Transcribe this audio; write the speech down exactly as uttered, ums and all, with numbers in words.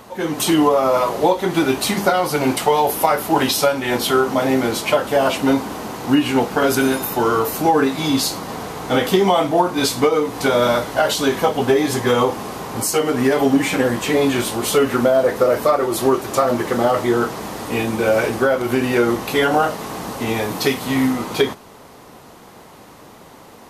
Welcome to uh, welcome to the two thousand twelve five forty Sundancer. My name is Chuck Cashman, Regional President for Florida East, and I came on board this boat uh, actually a couple days ago, and some of the evolutionary changes were so dramatic that I thought it was worth the time to come out here and, uh, and grab a video camera and take you take